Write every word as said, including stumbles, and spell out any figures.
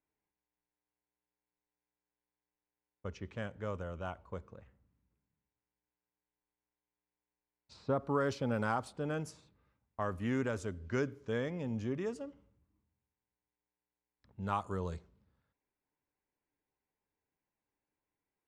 But you can't go there that quickly. Separation and abstinence are viewed as a good thing in Judaism? Not really.